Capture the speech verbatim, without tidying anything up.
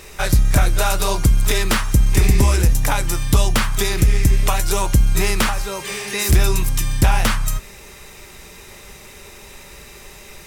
Когда долго время, тем более, когда долго время, по жопе время, сделан в Китае.